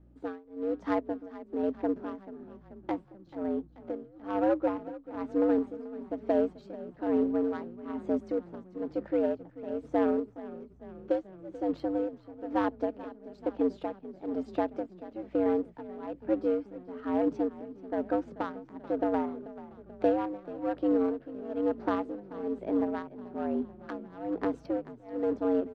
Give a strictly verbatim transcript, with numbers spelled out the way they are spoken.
Design a new type of type made from plasma, essentially the holographic plasma lenses, the phase shift occurring when light passes through plasma to create a phase zone. This is essentially the optic in which the constructive and destructive interference of light produce a high intensity focal spot after the lens. They are now working on creating a plasma lens in the laboratory, allowing us to experimentally